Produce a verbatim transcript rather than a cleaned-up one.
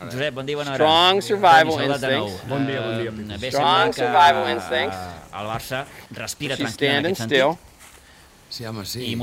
Josep, bon dia, bona hora. Strong survival instincts. Bon dia, bon dia. Uh, Strong survival instincts. El Barça respira tranquil en aquest sentit. Sí, home, sí.